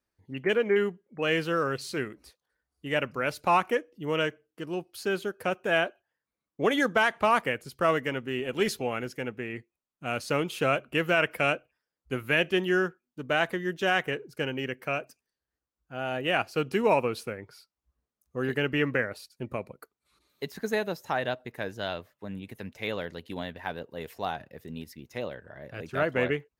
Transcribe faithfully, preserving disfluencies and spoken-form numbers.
You get a new blazer or a suit. You got a breast pocket. You want to get a little scissor, cut that. One of your back pockets is probably going to be, at least one is going to be uh, sewn shut. Give that a cut. The vent in your the back of your jacket is going to need a cut. Uh, yeah, so do all those things, or you're going to be embarrassed in public. It's because they have those tied up because of when you get them tailored, like you want to have it lay flat if it needs to be tailored, right? That's like, right, that's baby.